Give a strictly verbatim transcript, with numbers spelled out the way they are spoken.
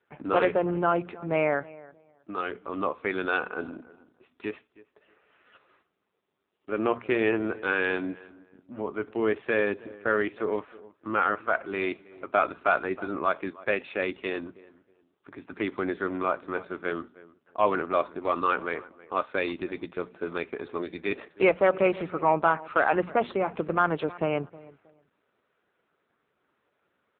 No. That is a nightmare. No, I'm not feeling that, and it's just the knocking and what the boy said, very sort of matter-of-factly about the fact that he doesn't like his bed shaking because the people in his room like to mess with him. I wouldn't have lasted one night, mate. I say you did a good job to make it as long as you did. Yeah, fair play to you for going back for it, and especially after the manager saying,